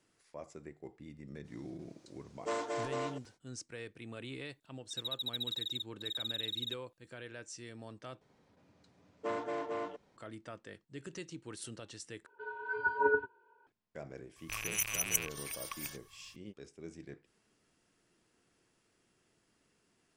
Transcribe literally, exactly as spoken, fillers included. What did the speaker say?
față de copiii din mediul urban. Venind înspre primărie, am observat mai multe tipuri de camere video pe care le-ați montat. Calitate. De câte tipuri sunt aceste camere fixe, camere rotative și pe străzile